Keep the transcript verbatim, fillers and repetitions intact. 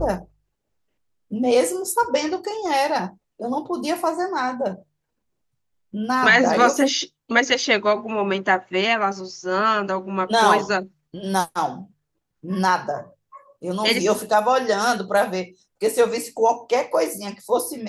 mesmo sabendo quem era. Eu não podia fazer nada, Mas nada. Eu você, che- mas você chegou algum momento a ver elas usando alguma não, coisa? não, nada. Eu não vi, eu Eles, ficava olhando para ver, porque se eu visse qualquer coisinha que fosse